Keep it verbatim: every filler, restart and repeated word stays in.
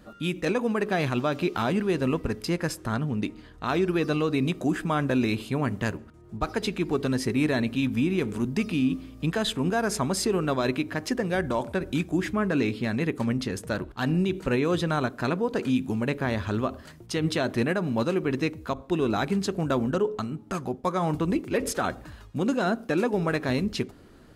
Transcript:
ఈ తెల్ల గుమ్మడికాయ హల్వాకి ఆయుర్వేదంలో ప్రత్యేక స్థానం ఉంది. ఆయుర్వేదంలో దీన్ని కూష్మాండలేహ్యం అంటారు. బక్క చిక్కిపోతున్న శరీరానికి, వీర్య వృద్ధికి, ఇంకా శృంగార సమస్యలు ఉన్న వారికి ఖచ్చితంగా డాక్టర్ ఈ కూష్మాండలేహ్యాన్ని రికమెండ్ చేస్తారు. అన్ని ప్రయోజనాల కలబోత ఈ గుమ్మడికాయ హల్వా. చెంచా తినడం మొదలు పెడితే కప్పులు లాగించకుండా ఉండరు, అంత గొప్పగా ఉంటుంది. Let's start. ముందుగా తెల్ల గుమ్మడికాయని చెక్